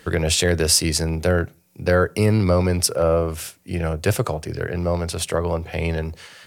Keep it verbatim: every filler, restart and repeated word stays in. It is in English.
we're going to share this season, they're they're in moments of, you know, difficulty. They're in moments of struggle and pain. And